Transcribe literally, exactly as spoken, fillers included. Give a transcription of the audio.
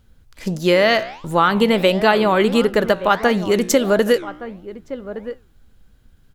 ஐயே, வாங்கின வெங்காயம் அழுகி இருக்கிறத பார்த்தா எரிச்சல் வருது எரிச்சல் வருது